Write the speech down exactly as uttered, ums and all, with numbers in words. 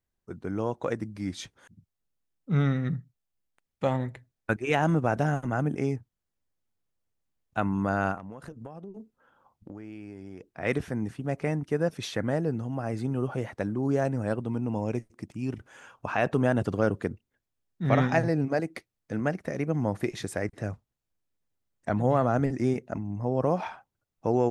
اللي هو قائد الجيش. امم فاهمك. فجه يا عم بعدها قام عامل ايه، اما قام واخد بعضه وعرف ان في مكان كده في الشمال ان هم عايزين يروحوا يحتلوه يعني، وهياخدوا منه موارد كتير وحياتهم يعني هتتغير وكده. فراح قال امم للملك، الملك تقريبا ما وافقش ساعتها. قام هو قام عامل ايه، قام هو راح هو